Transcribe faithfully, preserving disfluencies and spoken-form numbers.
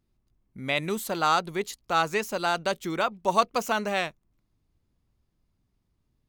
ਮੈਨੂੰ ਸਲਾਦ ਵਿੱਚ ਤਾਜ਼ੇ ਸਲਾਦ ਦਾ ਚੂਰਾ ਬਹੁਤ ਪਸੰਦ ਹੈ।